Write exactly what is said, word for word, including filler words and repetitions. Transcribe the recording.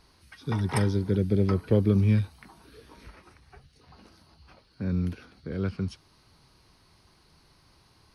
So the guys have got a bit of a problem here, and the elephants